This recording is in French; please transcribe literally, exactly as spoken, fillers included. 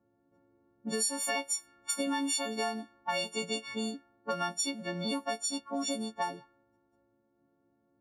De ce fait, Freeman Sheldon a été décrit comme un type de myopathie congénitale.